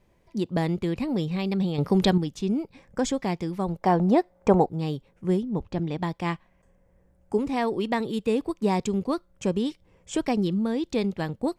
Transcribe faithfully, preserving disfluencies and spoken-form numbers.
Dịch bệnh từ tháng mười hai năm hai nghìn không trăm mười chín có số ca tử vong cao nhất trong một ngày với một trăm lẻ ba ca. Cũng theo Ủy ban Y tế Quốc gia Trung Quốc cho biết, số ca nhiễm mới trên toàn quốc